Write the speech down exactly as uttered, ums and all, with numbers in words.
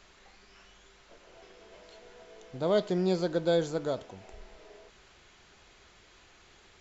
давай ты мне загадаешь загадку